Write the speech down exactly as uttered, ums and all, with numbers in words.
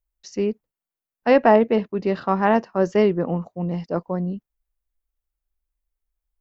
پرسید آیا برای بهبودی خواهرت حاضری به اون خون اهدا کنی؟